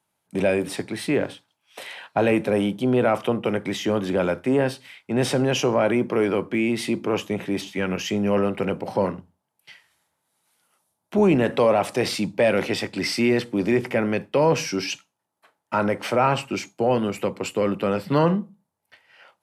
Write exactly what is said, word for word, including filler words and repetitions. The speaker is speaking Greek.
δηλαδή της Εκκλησίας. Αλλά η τραγική μοίρα αυτών των εκκλησιών της Γαλατίας είναι σαν μια σοβαρή προειδοποίηση προς την χριστιανοσύνη όλων των εποχών. Πού είναι τώρα αυτές οι υπέροχες εκκλησίες που ιδρύθηκαν με τόσους ανεκφράστους πόνους του Αποστόλου των Εθνών?